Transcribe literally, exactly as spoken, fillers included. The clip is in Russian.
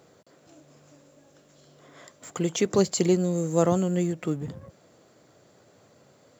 включи пластилиновую ворону на ютубе